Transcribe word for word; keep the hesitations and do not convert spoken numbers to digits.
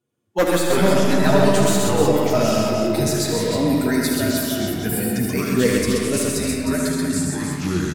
Well, there's an elementary school uh, consists of only grades for definitive eighth grades. Let's say